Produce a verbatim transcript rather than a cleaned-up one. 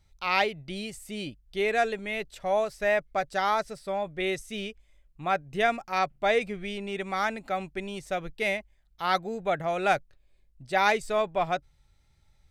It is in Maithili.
आइडीसी केरलमे छओ सए पचास सँ बेसी मध्यम आ पैघ विनिर्माण कम्पनीसभकेँ आगू बढ़ओलक, जाहिसँ बहत्तरि